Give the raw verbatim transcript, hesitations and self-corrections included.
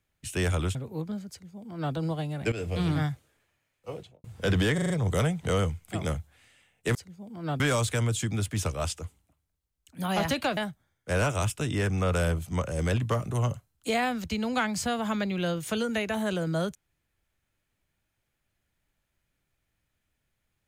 hvis det jeg har lyst. Har du åbnet for telefonen? Nå, der nu ringer det. Det ved jeg faktisk. Mm. Ja. Nå, jeg tror. Er det virker? Nu gør det, ikke? Jo, jo. Fint nok. Jeg vil også gerne være typen, der spiser rester. Nå ja. Og det gør jeg. Er der rester i, når der er, er alle de børn, du har? Ja, fordi nogle gange, så har man jo lavet... Forleden dag, der havde jeg lavet mad.